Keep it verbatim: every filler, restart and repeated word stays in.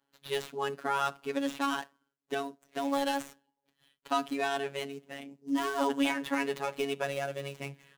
Just one crop. Give it a shot. Don't, don't let us talk you out of anything. No, we aren't trying to talk anybody out of anything.